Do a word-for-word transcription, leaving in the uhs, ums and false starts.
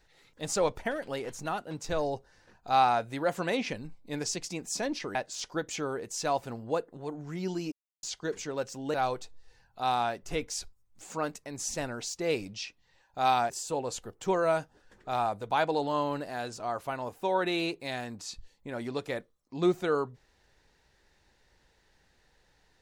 And so apparently it's not until uh, the Reformation in the sixteenth century that Scripture itself and what, what really Scripture, let's lay out, uh, takes front and center stage. Uh, sola scriptura, uh, the Bible alone as our final authority, and, you know, you look at Luther